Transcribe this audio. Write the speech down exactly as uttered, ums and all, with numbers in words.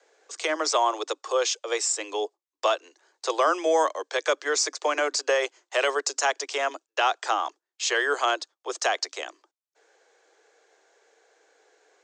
with cameras on with the push of a single button. To learn more or pick up your six point oh today, head over to Tactacam dot com. Share your hunt with Tactacam.